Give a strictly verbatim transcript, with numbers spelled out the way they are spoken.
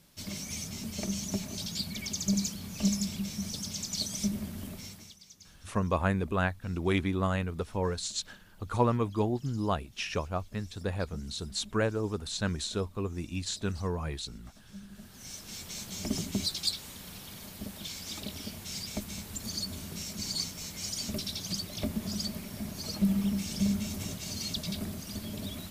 From behind the black and wavy line of the forests, a column of golden light shot up into the heavens and spread over the semicircle of the eastern horizon.